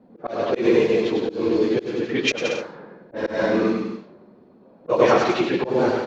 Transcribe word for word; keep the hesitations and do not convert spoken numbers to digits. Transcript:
private labelling tools is a really good future. Um, but we have to keep it going.